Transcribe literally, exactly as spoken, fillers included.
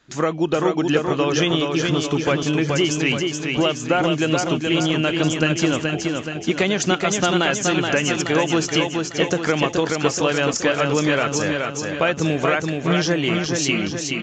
Врагу дорогу для продолжения их наступательных действий, плацдарм для наступления на Константинов. И, конечно, основная цель в Донецкой области — это Краматорско-славянская агломерация. Поэтому враг не жалеет усилий.